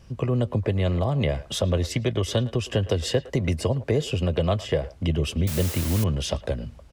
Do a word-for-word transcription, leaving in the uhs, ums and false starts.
Coluna Companion Lania, sama recibe doscientos treinta y siete millones pesos na ganancia de dos mil veintiuno na sacan.